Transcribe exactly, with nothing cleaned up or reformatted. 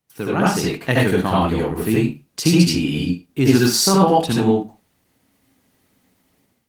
Thoracic echocardiography, T T E, is a suboptimal